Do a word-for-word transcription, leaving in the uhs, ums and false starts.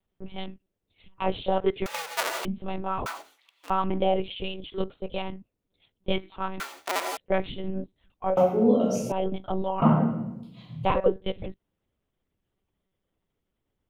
him. I shoved the drink into my mouth. Mom and Dad exchanged looks again. This time, expressions are full of silent alarm. That was different.